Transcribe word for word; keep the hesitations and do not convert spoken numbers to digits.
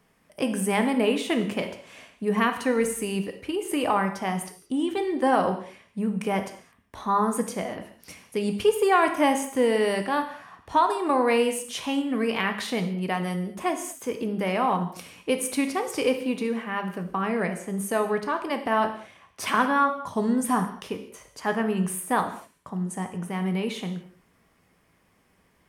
Examination kit. You have to receive P C R test even though you get positive. 이 P C R 테스트가 polymerase chain reaction이라는 테스트인데요. It's to test if you do have the virus. And so we're talking about 자가 검사 kit. 자가 meaning self. 검사 examination.